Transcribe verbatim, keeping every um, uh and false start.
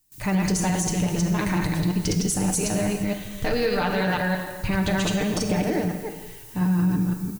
kind of decided together, not kind of, we did decide together that we would rather let our parent our children together. Um,